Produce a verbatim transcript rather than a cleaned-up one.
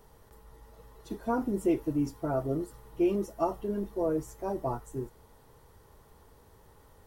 To compensate for these problems, games often employ skyboxes.